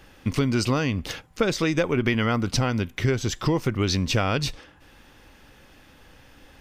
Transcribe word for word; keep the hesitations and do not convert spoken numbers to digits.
Flinders Lane. Firstly, that would have been around the time that Curtis Crawford was in charge.